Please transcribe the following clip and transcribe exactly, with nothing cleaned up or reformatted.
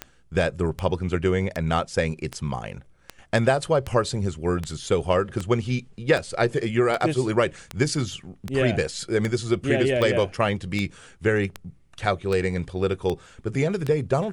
that the Republicans are doing and not saying it's mine. And that's why parsing his words is so hard, because when he, yes, I th- you're absolutely right. This is yeah. Priebus. I mean, this is a Priebus yeah, yeah, playbook yeah. trying to be very calculating and political. But at the end of the day, Donald